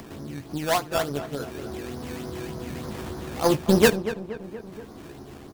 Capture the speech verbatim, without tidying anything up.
He walked out of the church. I was convinced.